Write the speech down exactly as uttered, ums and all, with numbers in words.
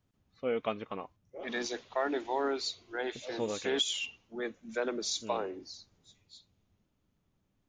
そういう感じかな。It is a carnivorous ray-finned fish with venomous spines.